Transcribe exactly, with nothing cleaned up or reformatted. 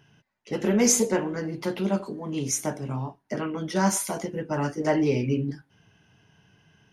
Le premesse per una dittatura comunista, però, erano già state preparate da Lenin.